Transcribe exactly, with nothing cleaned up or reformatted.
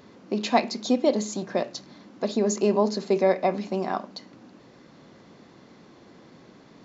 They tried to keep it a secret, but he was able to figure everything out.